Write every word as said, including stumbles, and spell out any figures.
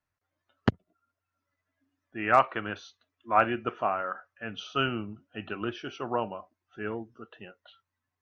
The alchemist lighted the fire, and soon a delicious aroma filled the tent.